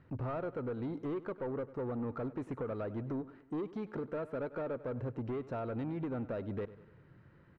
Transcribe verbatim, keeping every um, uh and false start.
ಭಾರತದಲ್ಲಿ ಏಕಪೌರತ್ವವನ್ನು ಕಲ್ಪಿಸಿಕೊಡಲಾಗಿದ್ದು ಏಕೀಕೃತ ಸರಕಾರ ಪದ್ಧತಿಗೆ ಚಾಲನೆ ನೀಡಿದಂತಾಗಿದೆ.